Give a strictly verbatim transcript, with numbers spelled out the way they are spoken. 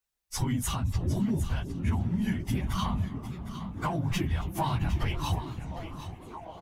璀璨夺目的荣誉殿堂，高质量发展背后，